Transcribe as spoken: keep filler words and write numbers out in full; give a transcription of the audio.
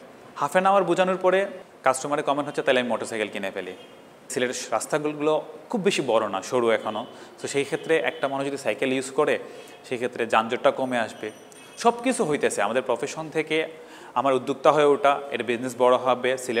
Half an hour বোঝানোর পরে কাস্টমারের কমেন্ট হচ্ছে তাহলে আমি মোটরসাইকেল কিনে ফেলি। সিলেটের রাস্তাগুলো খুব বেশি বড় না, সরু এখনও। তো সেই ক্ষেত্রে একটা মানুষ যদি সাইকেল ইউজ করে সেই ক্ষেত্রে যানজটটা কমে আসবে। সব কিছু হইতেছে আমাদের প্রফেশন থেকে আমার উদ্যোক্তা হয়ে ওঠা, এর বিজনেস বড় হবে।